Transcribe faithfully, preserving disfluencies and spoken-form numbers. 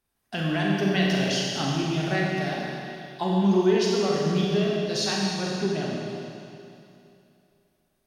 A noranta metres en línia recta, al nord-oest de l'ermita de Sant Bartomeu.